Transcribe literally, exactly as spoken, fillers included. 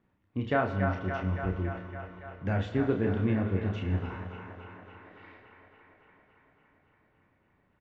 Nici azi nu știu cine a plătit, dar știu că pentru mine a plătit cineva.